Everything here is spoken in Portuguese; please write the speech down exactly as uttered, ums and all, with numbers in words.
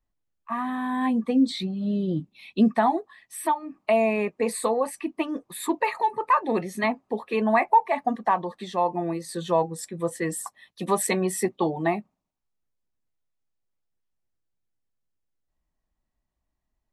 Ah, entendi. Então, são, eh, pessoas que têm supercomputadores, né, porque não é qualquer computador que jogam esses jogos que vocês que você me citou, né?